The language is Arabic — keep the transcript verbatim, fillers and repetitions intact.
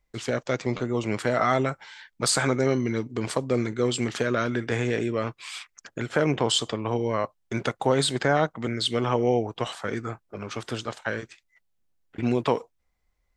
الفئة بتاعتي ممكن اتجوز من فئة اعلى. بس احنا دايما بن- بنفضل نتجوز من الفئة الاقل، اللي هي ايه بقى؟ الفئة المتوسطة، اللي هو انت الكويس بتاعك بالنسبة لها واو تحفة، ايه ده، انا ما شفتش ده في حياتي. المتو...